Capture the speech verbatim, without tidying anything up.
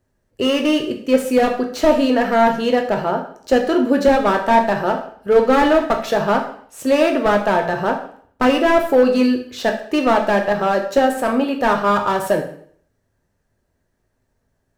AD इत्यस्य पुच्छहीनः हीरकः, चतुर्भुज वाताटः, Rogallo पक्षः, स्लेड् वाताटः, पैराफोयिल् शक्तिवाताटः च सम्मिलिताः आसन्।